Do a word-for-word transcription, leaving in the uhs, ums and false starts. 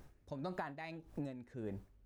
ผมต้องการได้เงินคืน